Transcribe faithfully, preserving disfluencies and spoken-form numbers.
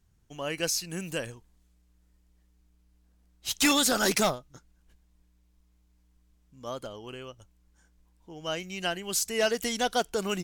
お前が死ぬんだよ。卑怯じゃないか。まだ俺は、お前に何もしてやれていなかったのに。